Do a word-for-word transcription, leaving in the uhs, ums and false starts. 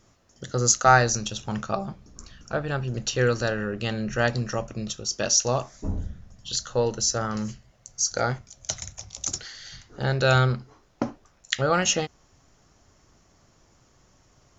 because the sky isn't just one color. Open up your materials editor again and drag and drop it into a spare slot. Just call this um, sky. And um, we want to change